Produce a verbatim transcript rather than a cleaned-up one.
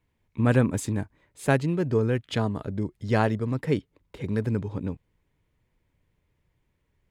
ꯃꯔꯝ ꯑꯁꯤꯅ, ꯁꯥꯖꯤꯟꯕ ꯗꯣꯂꯔ ꯆꯥꯝꯃ ꯑꯗꯨ ꯌꯥꯔꯤꯕꯃꯈꯩ ꯊꯦꯡꯅꯗꯅꯕ ꯍꯣꯠꯅꯧ꯫